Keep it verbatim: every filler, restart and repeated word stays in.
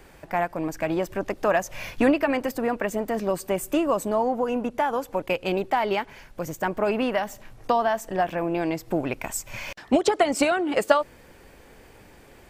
cara con mascarillas protectoras y únicamente estuvieron presentes los testigos, no hubo invitados porque en Italia pues están prohibidas todas las reuniones públicas. Mucha atención, Estados